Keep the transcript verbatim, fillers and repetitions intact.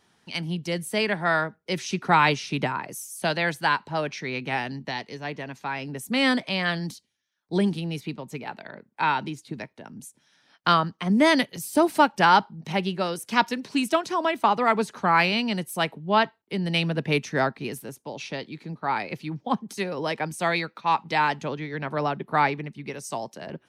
And he did say to her, if she cries, she dies. So there's that poetry again that is identifying this man and linking these people together, uh, these two victims. Um, and then so fucked up, Peggy goes, Captain, please don't tell my father I was crying. And it's like, what in the name of the patriarchy is this bullshit? You can cry if you want to. Like, I'm sorry your cop dad told you you're never allowed to cry even if you get assaulted.